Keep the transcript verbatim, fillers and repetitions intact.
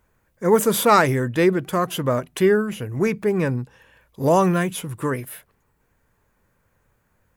And with a sigh here, David talks about tears and weeping and long nights of grief.